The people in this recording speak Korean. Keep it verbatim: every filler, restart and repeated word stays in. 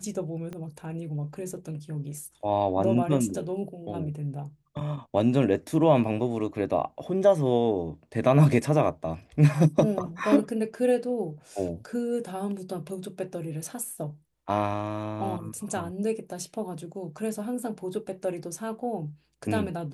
지도 보면서 막 다니고 막 그랬었던 기억이 있어. 와, 너 말에 진짜 완전, 너무 어, 공감이 된다. 완전 레트로한 방법으로 그래도 아- 혼자서 대단하게 찾아갔다. 어, 나는 근데 그래도 어, 그 다음부터 보조 배터리를 샀어. 아, 어, 진짜 안 되겠다 싶어가지고. 그래서 항상 보조 배터리도 사고, 그 다음에 음. 나